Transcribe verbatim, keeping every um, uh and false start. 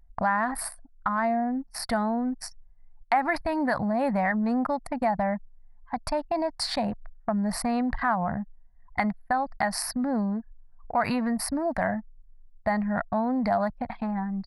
Glass, iron, stones, everything that lay there mingled together had taken its shape from the same power and felt as smooth, or even smoother, than her own delicate hand.